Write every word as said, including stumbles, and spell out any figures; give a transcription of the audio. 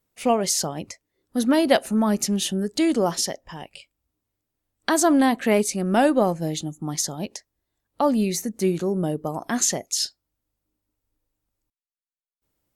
florist site was made up from items from the Doodle asset pack. As I'm now creating a mobile version of my site, I'll use the Doodle mobile assets.